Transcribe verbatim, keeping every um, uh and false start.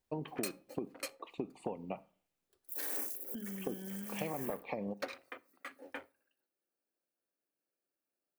ต้องถูกฝึกฝึกฝนอะฝึกให้มันแบบแข็ง